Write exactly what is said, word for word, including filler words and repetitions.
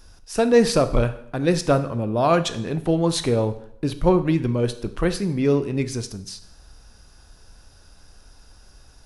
Sunday supper, unless done on a large and informal scale, is probably the most depressing meal in existence.